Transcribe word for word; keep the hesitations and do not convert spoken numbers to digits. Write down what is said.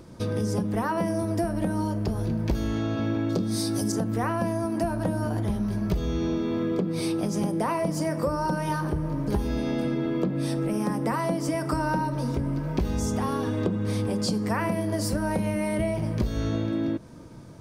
За правилом доброго тону, як за правилом доброго ремонту, я згадаю, з якого я племені, пригадаю, з якого міста, я чекаю на своє